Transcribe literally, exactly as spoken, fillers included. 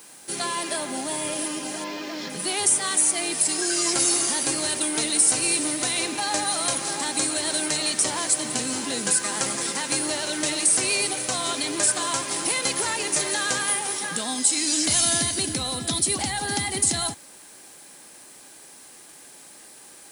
Find a way. This I say to you. Have you ever really seen a rainbow? Have you ever really touched the blue, blue sky? Have you ever really seen a falling star? Hear me crying tonight. Don't you never let me go. Don't you ever let it show.